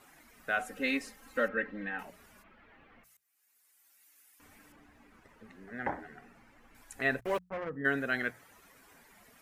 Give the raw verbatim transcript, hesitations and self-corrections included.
If that's the case, start drinking now. And the fourth color of urine that I'm going to